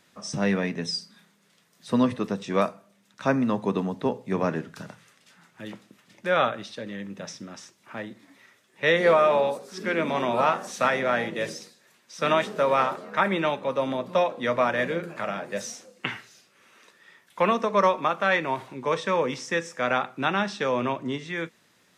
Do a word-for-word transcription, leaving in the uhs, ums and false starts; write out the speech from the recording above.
幸いです。その人たちは神の子供と呼ばれるから。はい、では一緒に読み出します。はい、平和を作る者は幸いです。その人は神の子供と呼ばれるからです。このところマタイのご章いっ節からなな章のにじゅう